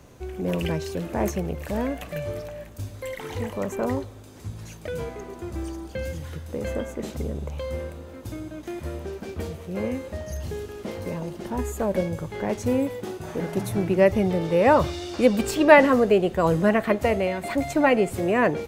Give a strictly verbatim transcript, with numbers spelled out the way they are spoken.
매운맛이 좀 빠지니까 헹궈서 빼서 쓰시면 돼요. 여기에 양파 썰은 것까지 이렇게 준비가 됐는데요. 이제 무치기만 하면 되니까 얼마나 간단해요. 상추만 있으면